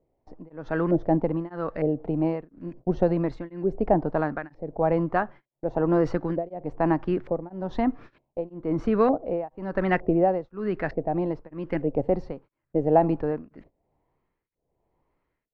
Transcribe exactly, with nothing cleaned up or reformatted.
de los alumnos que han terminado el primer curso de inmersión lingüística, en total van a ser cuarenta, los alumnos de secundaria que están aquí formándose en intensivo, eh, haciendo también actividades lúdicas que también les permiten enriquecerse desde el ámbito de,